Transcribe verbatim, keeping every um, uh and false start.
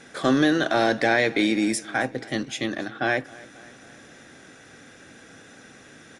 Common are diabetes, hypertension, and high